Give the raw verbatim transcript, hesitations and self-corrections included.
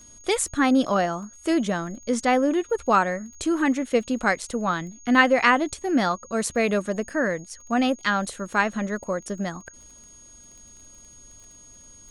This piney oil, thujone, is diluted with water, two hundred fifty parts to one, and either added to the milk or sprayed over the curds, one eighth ounce for five hundred quarts of milk.